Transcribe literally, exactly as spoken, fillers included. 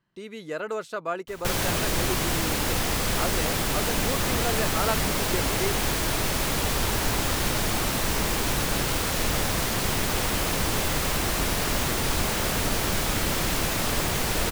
TV ಎರಡ್ ವರ್ಷ ಬಾಳಿಕೆ ಬರತ್ತೆ ಅಂತ ಹೇಳಿದ್ದೀನಿ ನಿಮ್ಗೆ, ಆದ್ರೆ ಅದು ಮೂರ್ ತಿಂಗ್ಳಲ್ಲೇ ಹಾಳಾಗ್ಬಿಟಿದ್ಯಾ ನೋಡಿ!